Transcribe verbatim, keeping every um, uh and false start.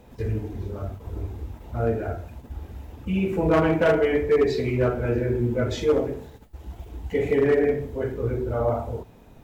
adelante. Y fundamentalmente seguir a trayendo inversiones que generen puestos de trabajo